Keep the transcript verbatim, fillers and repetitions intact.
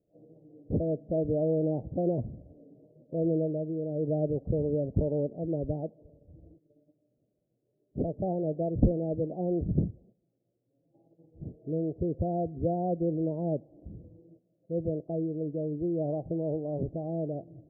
فيتبعون أحسنه ومن الذين إذا ذكروا يذكرون. أما بعد، فكان درسنا بالأمس من كتاب زاد المعاد لابن القيم الجوزية رحمه الله تعالى